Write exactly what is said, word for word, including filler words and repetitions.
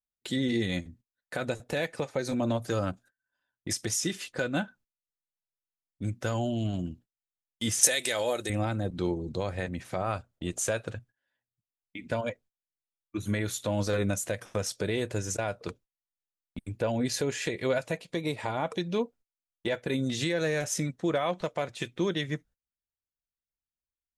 que cada tecla faz uma nota específica, né? Então, e segue a ordem lá, né, do dó, ré, mi, fá e etcétera. Então, é- os meios tons ali nas teclas pretas, exato. Então, isso eu, che... eu até que peguei rápido e aprendi a ler assim por alto a partitura e vi